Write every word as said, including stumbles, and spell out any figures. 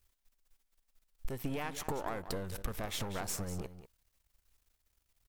The theatrical art of professional wrestling